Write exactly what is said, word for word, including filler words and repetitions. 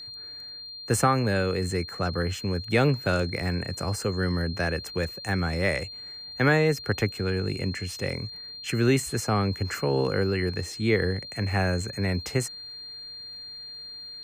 The song, though, is a collaboration with Young Thug, and it's also rumored that it's with M I A. M I A is particularly interesting. She released the song Control earlier this year and has an anticipation